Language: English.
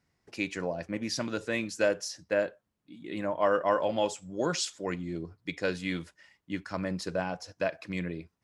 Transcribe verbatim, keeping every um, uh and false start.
your life, maybe some of the things that that you know are are almost worse for you because you've you've come into that that community.